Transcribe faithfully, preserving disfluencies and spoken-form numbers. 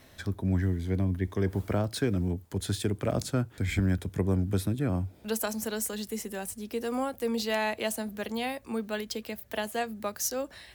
Chvilku můžu vyzvednout kdykoliv po práci nebo po cestě do práce, takže mě to problém vůbec nedělá. Dostala jsem se do složitý situace díky tomu, tím, že já jsem v Brně, můj balíček je v Praze, v boxu,